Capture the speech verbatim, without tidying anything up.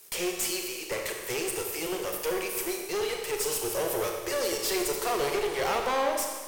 K T V that conveys the feeling of thirty-three million pixels with over a billion shades of color hitting your eyeballs?